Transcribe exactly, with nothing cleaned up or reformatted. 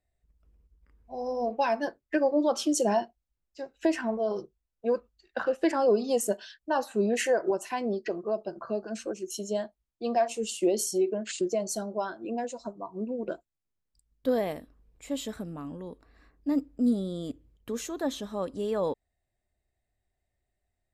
哦，哇，那这个工作听起来就非常的有和非常有意思。那属于是我猜你整个本科跟硕士期间应该是学习跟实践相关，应该是很忙碌的。对，确实很忙碌。那你读书的时候也有